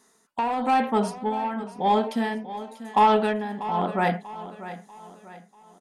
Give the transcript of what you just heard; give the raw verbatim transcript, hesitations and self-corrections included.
Albright was born Walton Algernon Albright.